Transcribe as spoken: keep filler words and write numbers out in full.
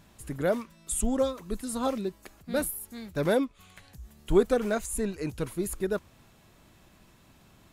انستجرام صوره بتظهر لك بس. مم. تمام. تويتر نفس الانترفيس كده